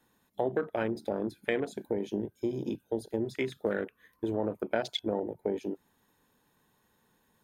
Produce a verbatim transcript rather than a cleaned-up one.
Albert Einstein's famous equation E equals mc squared is one of the best known equations.